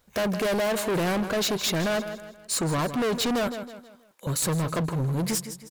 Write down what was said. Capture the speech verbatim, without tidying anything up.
तांत गेल्यार फुडें आमकां शिक्षणांत सुवात मेळची ना असो म्हाका भंय दिसता.